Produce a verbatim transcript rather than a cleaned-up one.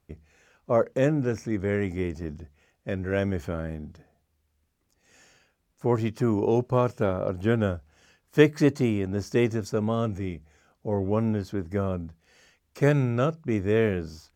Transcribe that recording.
are endlessly variegated and ramified. forty-two. O Partha, Arjuna, fixity in the state of samadhi, or oneness with God, cannot be theirs